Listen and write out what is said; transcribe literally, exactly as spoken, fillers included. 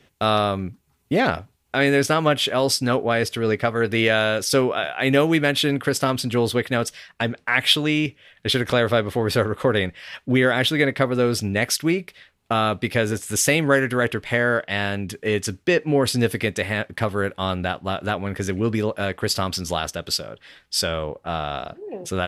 um, yeah, I mean, there's not much else note-wise to really cover. The uh, so I, I know we mentioned Chris Thompson, Jules Wick notes. I'm actually, I should have clarified before we started recording. We are actually going to cover those next week uh, because it's the same writer-director pair, and it's a bit more significant to ha- cover it on that la- that one because it will be uh, Chris Thompson's last episode. So uh, so that